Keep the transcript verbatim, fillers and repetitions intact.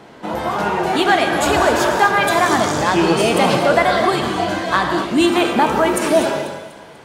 이번엔 최고의 식감을 자랑하는 아기 내장의 또 다른 부위, 아기 위를 맛볼 차례.